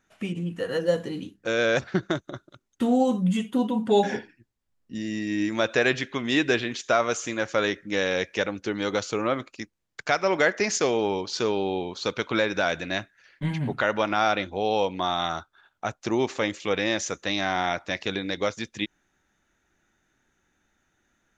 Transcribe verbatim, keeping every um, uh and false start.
Pirita da da Triri. É, Tudo, de tudo um pouco. e em matéria de comida, a gente tava assim, né? Falei é, que era um tour meio gastronômico, que cada lugar tem seu, seu, sua peculiaridade, né? Tipo, o Uhum. carbonara em Roma, a trufa em Florença, tem, a, tem aquele negócio de trigo